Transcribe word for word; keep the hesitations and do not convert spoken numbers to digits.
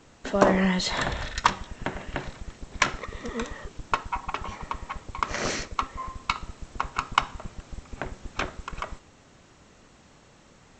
fire has.